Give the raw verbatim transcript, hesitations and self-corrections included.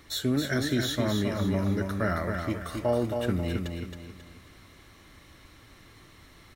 Soon as he saw me among the crowd, he called to me,